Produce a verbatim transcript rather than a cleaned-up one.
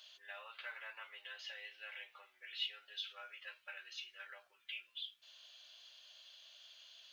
La otra gran amenaza es la reconversión de su hábitat para destinarlo a cultivos.